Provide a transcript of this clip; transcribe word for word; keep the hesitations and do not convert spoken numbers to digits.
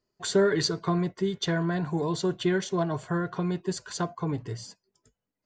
Boxer is a committee chairman who also chairs one of her committee's subcommittees.